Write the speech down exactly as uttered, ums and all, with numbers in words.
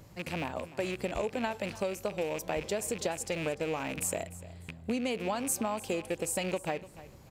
and come out, but you can open up and close the holes by just adjusting where the lines sit. We made one small cage with a single pipe